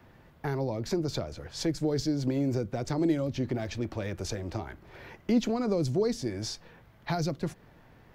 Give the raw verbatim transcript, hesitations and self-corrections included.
Analog synthesizer. Six voices means that that's how many notes you can actually play at the same time. Each one of those voices has up to